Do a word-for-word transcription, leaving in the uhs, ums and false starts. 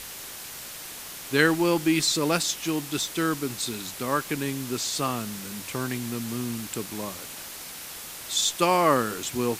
There will be celestial disturbances, darkening the sun and turning the moon to blood. Stars will